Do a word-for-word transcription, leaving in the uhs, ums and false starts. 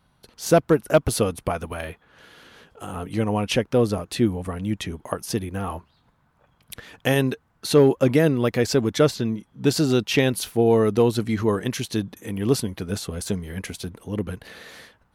Separate episodes, by the way. Uh, you're going to want to check those out too over on YouTube, Art City Now. And so again, like I said with Justin, this is a chance for those of you who are interested, and you're listening to this, so I assume you're interested a little bit.